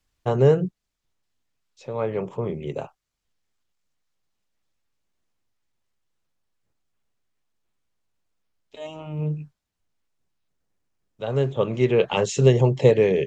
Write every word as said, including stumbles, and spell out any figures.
나는 생활용품입니다. 땡. 나는 전기를 안 쓰는 형태를